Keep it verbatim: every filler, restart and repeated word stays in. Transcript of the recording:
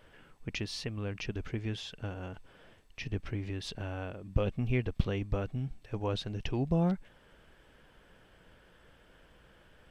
which is similar to the previous uh, to the previous uh, button here, the play button that was in the toolbar.